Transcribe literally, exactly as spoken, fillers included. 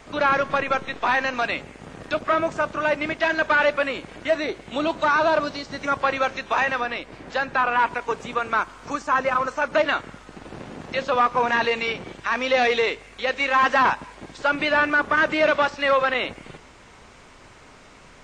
कुराहरू परिवर्तित भएनन् भने त्यो प्रमुख शत्रुलाई निमिटान्न पारे पनि यदि मुलुकको आधारभूत स्थितिमा परिवर्तित भएन भने जनता र राष्ट्रको जीवनमा खुशहाली आउन सक्दैन। त्यसो भएको हुनाले नि हामीले अहिले यदि राजा संविधानमा बाँधिएर बस्ने हो भने